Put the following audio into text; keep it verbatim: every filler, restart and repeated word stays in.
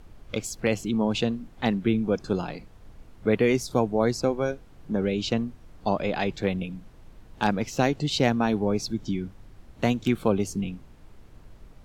express emotion, and bring words to life. Whether it's for voiceover, narration, or A I training, I'm excited to share my voice with you. Thank you for listening.